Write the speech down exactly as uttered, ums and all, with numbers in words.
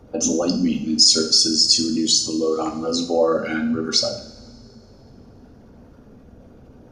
It's light maintenance services to reduce the load on Reservoir and Riverside.